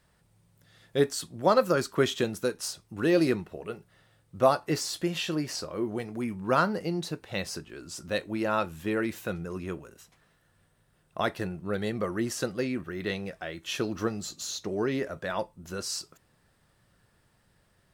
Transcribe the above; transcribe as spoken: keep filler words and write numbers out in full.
It's one of those questions that's really important, but especially so when we run into passages that we are very familiar with. I can remember recently reading a children's story about this.